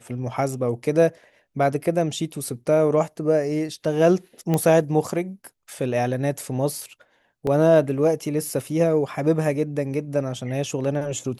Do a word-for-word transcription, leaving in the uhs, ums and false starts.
في المحاسبة وكده. بعد كده مشيت وسبتها ورحت بقى ايه اشتغلت مساعد مخرج في الإعلانات في مصر. وانا دلوقتي لسه فيها وحاببها جدا جدا عشان هي شغلانة مش روتين.